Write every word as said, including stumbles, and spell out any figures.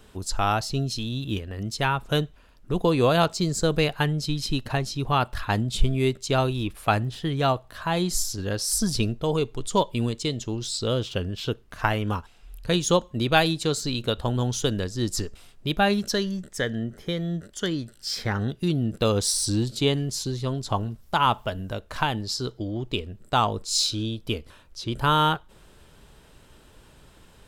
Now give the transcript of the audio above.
补茶、新洗衣也能加分。如果有要进设备、安机器、开计划、谈签约交易，凡是要开始的事情都会不错，因为建除十二神是开嘛。可以说礼拜一就是一个通通顺的日子。礼拜一这一整天最强运的时间，师兄从大本的看是五点到七点，其他